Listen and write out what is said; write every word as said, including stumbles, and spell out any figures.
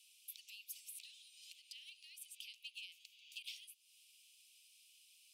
The beeps have stopped. The diagnosis can begin. It has...